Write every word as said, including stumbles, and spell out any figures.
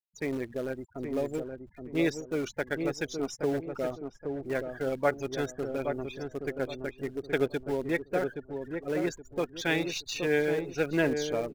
galerii handlowych. Nie jest to już taka klasyczna stołówka, jak bardzo często zdarza nam się spotykać w tego typu obiektach, ale jest to część zewnętrza